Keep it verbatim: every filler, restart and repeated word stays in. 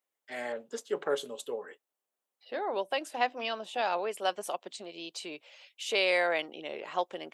and just your personal story. Sure. Well, thanks for having me on the show. I always love this opportunity to share and, you know, help and